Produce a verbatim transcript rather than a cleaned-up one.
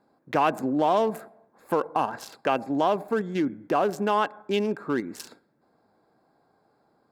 God's love for us, God's love for you does not increase